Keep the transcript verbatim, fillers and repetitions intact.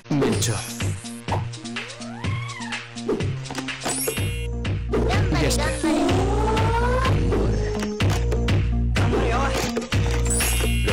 मिर्च,